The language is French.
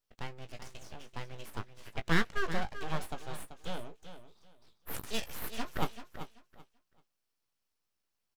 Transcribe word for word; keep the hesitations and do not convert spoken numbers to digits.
Prime Minister, Prime Minister. Et par rapport à The Last of Us deux, ce qui est encore